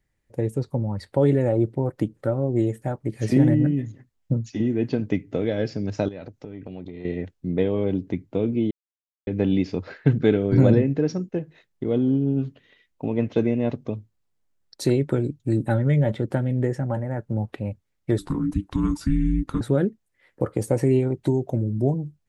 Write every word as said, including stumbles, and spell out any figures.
Te he visto como spoiler ahí por TikTok y estas aplicaciones, ¿no? Sí, Mm. sí, de hecho en TikTok a veces me sale harto y como que veo el TikTok y es deslizo, pero igual es interesante, igual como que entretiene harto. Sí, pues y a mí me enganchó también de esa manera, como que yo estuve en TikTok así casual, porque esta serie tuvo como un boom